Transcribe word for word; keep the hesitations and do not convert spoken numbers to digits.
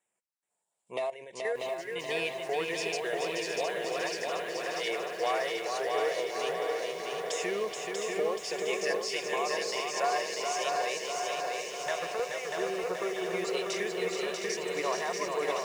Now the materials you need for this experiment is one glass cup, a wide square opening, two forks of the exact same model, same size, same weight. Now preferably, we prefer you use a two-inch since we don't have one.